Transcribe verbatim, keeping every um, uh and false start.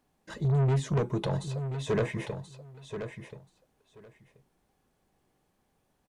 Inhumé sous la potence, cela fut fait, cela fut fait, cela fut fait.